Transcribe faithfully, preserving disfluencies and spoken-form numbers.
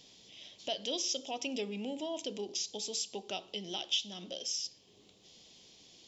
But those supporting the removal of the books also spoke up in large numbers.